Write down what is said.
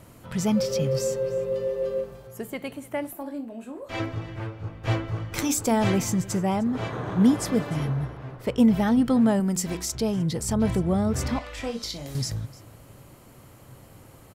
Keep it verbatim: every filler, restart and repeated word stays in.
Representatives. Société Christelle, Sandrine, bonjour. Christelle listens to them, meets with them, for invaluable moments of exchange at some of the world's top trade shows.